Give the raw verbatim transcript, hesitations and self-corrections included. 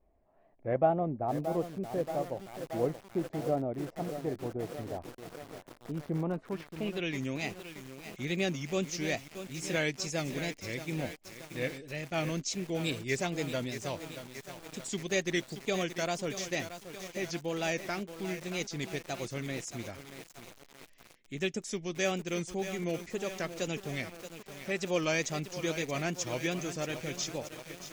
레바논 남부로 침투했다고 월스트리트저널이 삼십 일 보도했습니다. 이 신문은 소식통들을 인용해 이르면 이번 주에 이스라엘 지상군의 대규모 레, 레바논 침공이 예상된다면서 특수부대들이 국경을 따라 설치된 헤즈볼라의 땅굴 등에 진입했다고 설명했습니다. 이들 특수부대원들은 소규모 표적 작전을 통해 헤즈볼라의 전투력에 관한 저변 조사를 펼치고